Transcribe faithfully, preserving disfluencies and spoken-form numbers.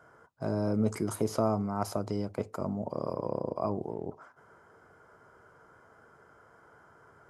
آآ مثل خصام مع صديقك م أو